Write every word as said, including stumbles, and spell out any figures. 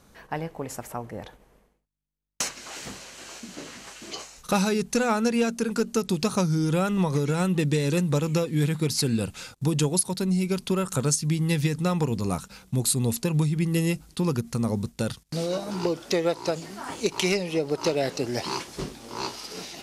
Олег Колесов салгыр. Қахайыттыра аныр яттырын кытта тута қағыран, мағыран, беберен бары да үйері көрсілер. Бұ жоғыз қотын егер тұрар қарасы бейіне Вьетнам бұрудылақ. Моксуновтар бұхи бейнені тулагыттан албыттар. Бұл түраттан екі хемже бұл түраттылар.